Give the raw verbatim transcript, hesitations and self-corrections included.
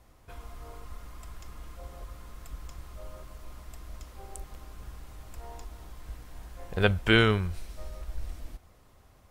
And then boom.